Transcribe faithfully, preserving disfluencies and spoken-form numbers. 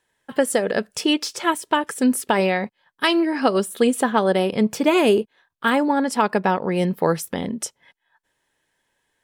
Episode of Teach, TaskBox, Inspire. I'm your host, Lisa Holiday, and today I want to talk about reinforcement.